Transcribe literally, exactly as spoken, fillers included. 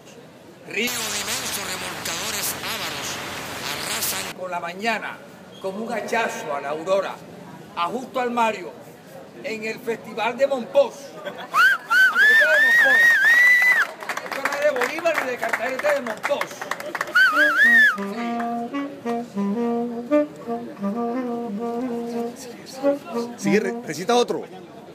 Río de inmensos remolcadores ávaros arrasan con la mañana como un hachazo a la aurora. Ajusto al Mario en el Festival de Monpós. Esto no es de Bolívar ni de Cartagena, es de Monpós. Sí. Sigue, recita otro.